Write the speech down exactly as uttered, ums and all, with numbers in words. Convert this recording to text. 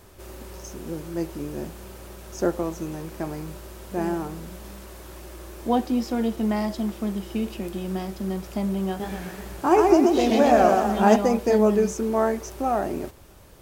making the circles and then coming down. What do you sort of imagine for the future? Do you imagine them sending up? I think they will. I think they will do some more exploring.